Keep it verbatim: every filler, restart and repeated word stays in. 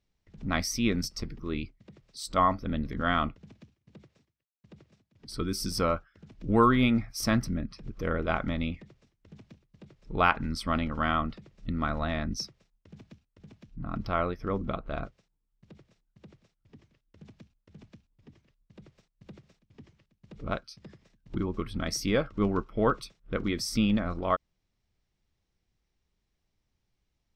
Nicaeans typically stomp them into the ground. So this is a worrying sentiment that there are that many Latins running around in my lands. Not entirely thrilled about that. But we will go to Nicaea. We'll report that we have seen a large